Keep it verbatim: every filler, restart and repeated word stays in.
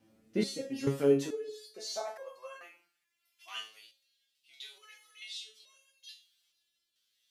This step is referred to as the cycle of learning. Finally, you do whatever it is you've learned.